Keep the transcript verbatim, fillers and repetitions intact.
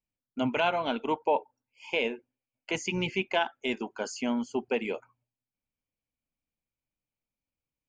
Nombraron al grupo "Ed", que significa educación superior.